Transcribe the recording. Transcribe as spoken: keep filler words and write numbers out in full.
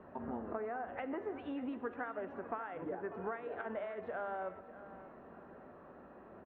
Oh yeah, and this is easy for travelers to find because yeah. it's right on the edge of